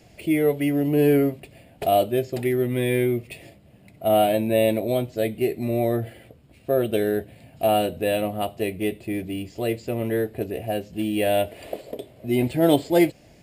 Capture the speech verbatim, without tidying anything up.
here will be removed. Uh, this will be removed. Uh, and then once I get more further, uh, then I'll have to get to the slave cylinder, because it has the uh, the internal slave